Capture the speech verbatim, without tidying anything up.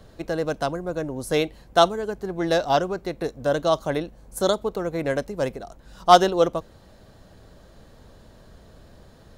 தலைவர் தமிழ்மகன் உசேன் தமிழகத்தில் உள்ள அறுபத்தி எட்டு தர்காக்களில் சிறப்பு தொழுகை நடத்தி வருகிறார். அதில் ஒரு